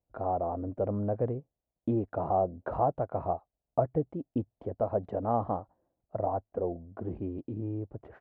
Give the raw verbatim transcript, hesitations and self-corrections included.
कारानन्तरं नगरे एकः घातकः अटति इत्यतः जनाः रात्रौ गृहे एव तिष्ठन्ति।